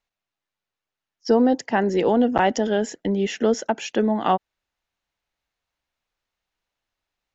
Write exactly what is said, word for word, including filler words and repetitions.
Somit kann sie ohne weiteres in die Schlussabstimmung aufgenommen werden.